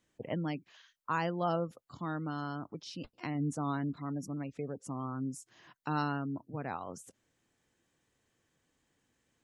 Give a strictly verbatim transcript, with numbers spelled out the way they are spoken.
And like, I love Karma, which she ends on. Karma is one of my favorite songs. Um, what else?